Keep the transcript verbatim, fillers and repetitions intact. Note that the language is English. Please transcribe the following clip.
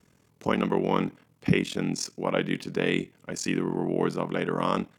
Point number one, patience. What I do today, I see the rewards of later on.